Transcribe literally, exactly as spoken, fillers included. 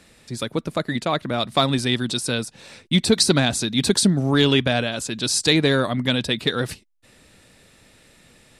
He's like, what the fuck are you talking about? And finally, Xavier just says, you took some acid. You took some really bad acid. Just stay there. I'm going to take care of you.